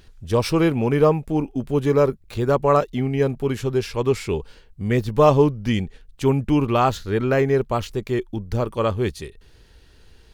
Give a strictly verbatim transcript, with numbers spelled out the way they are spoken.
যশোরের মনিরামপুর উপজেলার খেদাপাড়া ইউনিয়ন পরিষদের সদস্য মেজবাহউদ্দিন চন্টুর লাশ রেললাইনের পাশ থেকে উদ্ধার করা হয়েছে